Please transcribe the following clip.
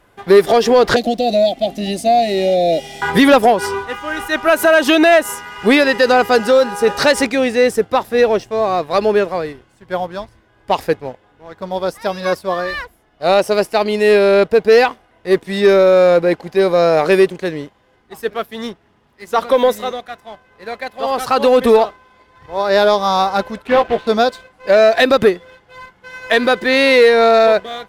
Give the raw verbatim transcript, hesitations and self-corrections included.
Mais franchement, très content d'avoir partagé ça et euh, vive la France! Il faut laisser place à la jeunesse! Oui, on était dans la fan zone, c'est très sécurisé, c'est parfait, Rochefort a vraiment bien travaillé. Super ambiance? Parfaitement. Bon, et comment va se terminer la soirée? euh, Ça va se terminer euh, pépère, et puis euh, bah écoutez, on va rêver toute la nuit. Et c'est pas fini, et ça recommencera fini. Dans quatre ans. Et dans quatre ans, dans on sera de retour. Bon, et alors un, un coup de cœur pour ce match? euh, Mbappé. Mbappé et... Euh, Pogba,